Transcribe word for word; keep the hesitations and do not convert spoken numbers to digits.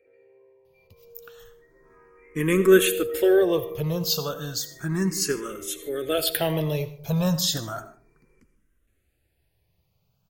In English, the plural of peninsula is peninsulas, or less commonly, peninsula.